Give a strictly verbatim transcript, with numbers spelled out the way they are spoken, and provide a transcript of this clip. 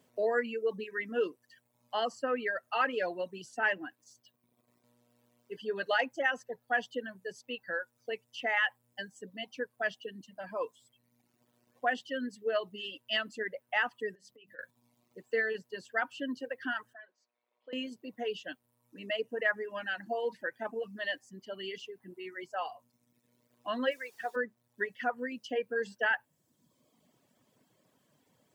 or you will be removed. Also, your audio will be silenced. If you would like to ask a question of the speaker, click chat and submit your question to the host. Questions will be answered after the speaker. If there is disruption to the conference, please be patient. We may put everyone on hold for a couple of minutes until the issue can be resolved. Only recovered, recovery tapers dot com